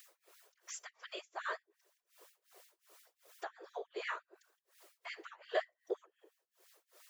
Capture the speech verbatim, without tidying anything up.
Stephanie San, Dan Houliang, and Violet Un.